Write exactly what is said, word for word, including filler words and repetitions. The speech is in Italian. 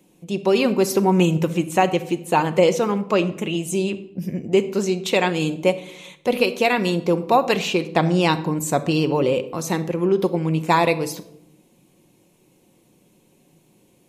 Tipo io in questo momento, fizzati e fizzate, sono un po' in crisi, detto sinceramente, perché chiaramente un po' per scelta mia consapevole ho sempre voluto comunicare questo